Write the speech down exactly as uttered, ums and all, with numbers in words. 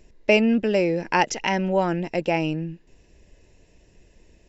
Bin blew at M one again.